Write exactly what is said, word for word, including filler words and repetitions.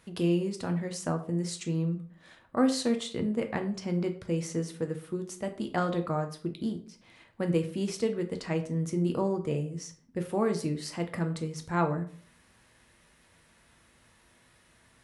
She gazed on herself in the stream, or searched in the untended places for the fruits that the elder gods would eat when they feasted with the Titans in the old days, before Zeus had come to his power.